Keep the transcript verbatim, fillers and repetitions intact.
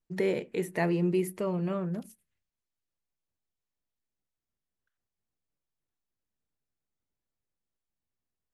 está bien visto o no, ¿no?